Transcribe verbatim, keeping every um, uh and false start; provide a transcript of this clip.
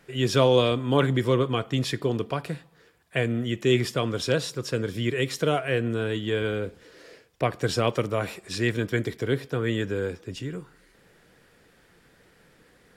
Je zal uh, morgen bijvoorbeeld maar tien seconden pakken en je tegenstander zes, dat zijn er vier extra en uh, je pakt er zaterdag zevenentwintig terug, dan win je de, de Giro.